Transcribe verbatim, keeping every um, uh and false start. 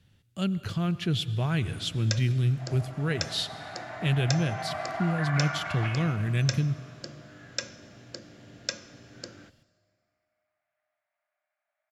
unconscious bias when dealing with race and admits he has much to learn and can